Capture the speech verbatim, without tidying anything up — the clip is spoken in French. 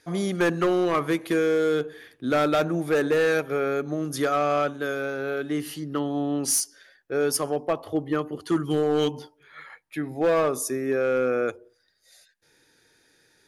Mis maintenant avec euh, la, la nouvelle ère euh, mondiale, euh, les finances, euh, ça va pas trop bien pour tout le monde. Tu vois, c'est euh,